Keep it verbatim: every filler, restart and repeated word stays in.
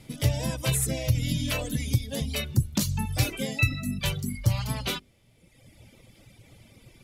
ever say you're leaving again.